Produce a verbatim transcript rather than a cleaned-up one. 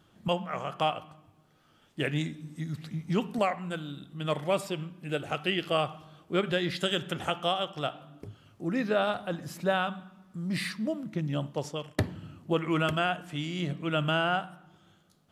موقع حقائق، يعني يطلع من من الرسم إلى الحقيقة ويبدأ يشتغل في الحقائق، لا. ولذا الإسلام مش ممكن ينتصر، والعلماء فيه علماء